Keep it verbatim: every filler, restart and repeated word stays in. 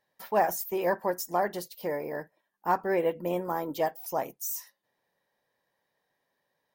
Southwest, the airport's largest carrier, operated mainline jet flights.